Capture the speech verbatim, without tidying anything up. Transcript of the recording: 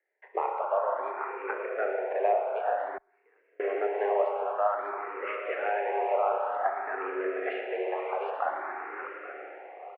مع تضرري به أكثر من ثلاثمائة ومبنى واستمراري في اشتعال النيران في أكثر من عشرين حريقا.